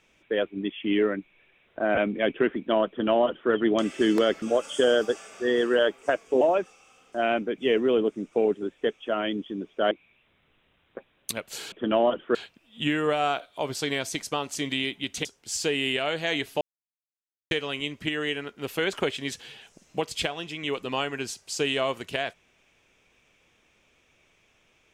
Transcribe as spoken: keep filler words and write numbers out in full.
thousand this year, and um, you know, terrific night tonight for everyone to uh, can watch uh, the, their uh, Cats live. Um, but yeah, really looking forward to the step change in the state yep. tonight. For You're uh, obviously now six months into your, your tenth C E O. How are you settling in period? And the first question is, what's challenging you at the moment as C E O of the Cats?